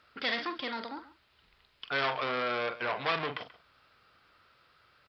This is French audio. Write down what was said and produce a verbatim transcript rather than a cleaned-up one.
Intéressant, quel endroit? Alors, euh, alors moi, mon...